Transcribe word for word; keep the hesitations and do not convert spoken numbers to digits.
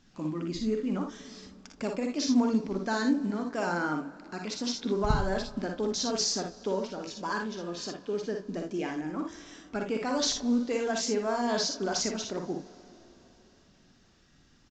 com vulguis dir-li, no? Que crec que és molt important, no?, que aquestes trobades de tots els sectors, dels barris o dels sectors de, de Tiana, no? Perquè cadascú té les seves, les seves preocupacions.